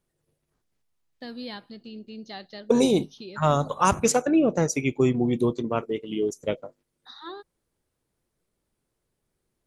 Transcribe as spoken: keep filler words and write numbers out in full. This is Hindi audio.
तभी आपने तीन तीन चार चार तो बार नहीं। देखी है हाँ, तो आपके साथ नहीं होता ऐसे कि कोई मूवी दो तीन बार देख लियो इस तरह का? हाँ,